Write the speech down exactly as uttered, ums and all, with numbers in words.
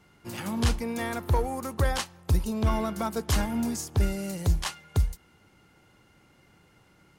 Now I'm looking at a photograph, thinking all about the time we spent.